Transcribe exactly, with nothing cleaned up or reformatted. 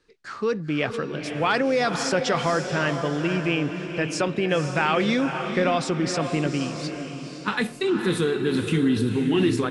could be effortless? Why do we have such a hard time believing that something of value could also be something of ease? I think there's a, there's a few reasons, but one is like,